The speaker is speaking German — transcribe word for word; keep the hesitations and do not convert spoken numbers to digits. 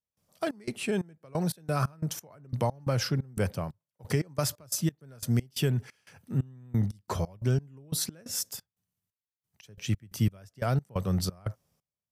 Ein Mädchen mit Ballons in der Hand vor einem Baum bei schönem Wetter. Okay, und was passiert, wenn das Mädchen mh, die Kordeln loslässt? ChatGPT weiß die Antwort und sagt,